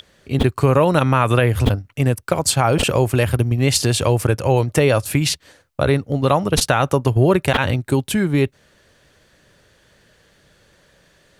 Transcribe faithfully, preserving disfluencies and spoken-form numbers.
In de coronamaatregelen. In het Katshuis overleggen de ministers over het O M T-advies... waarin onder andere staat dat de horeca en cultuur weer...